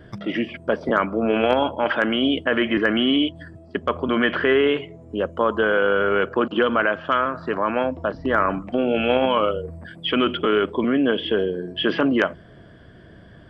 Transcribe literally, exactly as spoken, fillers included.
C'est juste passer un bon moment en famille, avec des amis. C'est pas chronométré, il n'y a pas de podium à la fin. C'est vraiment passer un bon moment euh, sur notre commune ce, ce samedi-là.